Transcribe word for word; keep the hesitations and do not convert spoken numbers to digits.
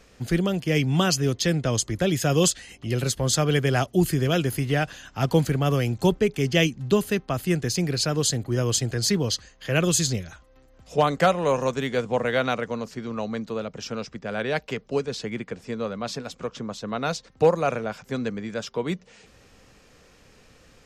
Confirman que hay más de ochenta hospitalizados y el responsable de la U C I de Valdecilla ha confirmado en COPE que ya hay doce pacientes ingresados en cuidados intensivos. Gerardo Cisniega. Juan Carlos Rodríguez Borregán ha reconocido un aumento de la presión hospitalaria que puede seguir creciendo además en las próximas semanas por la relajación de medidas COVID.